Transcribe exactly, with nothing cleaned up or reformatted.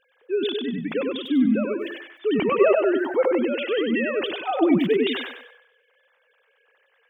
This city becomes a student of it, so you are equipping and training in how we think.